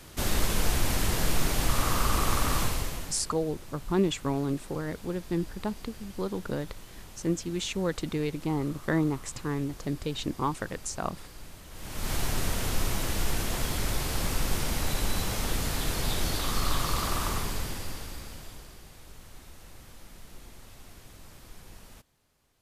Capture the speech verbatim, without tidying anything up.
Scold or punish Roland for it would have been productive of little good, since he was sure to do it again the very next time the temptation offered itself.